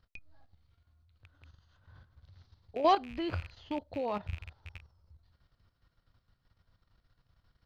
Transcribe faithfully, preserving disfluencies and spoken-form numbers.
Отдых, суко.